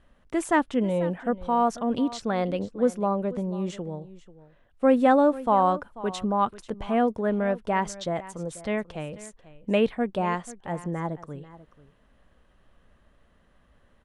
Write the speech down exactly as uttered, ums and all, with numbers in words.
This afternoon, her pause on each landing was longer than usual, for a yellow fog, which mocked the pale glimmer of gas jets on the staircase, made her gasp asthmatically.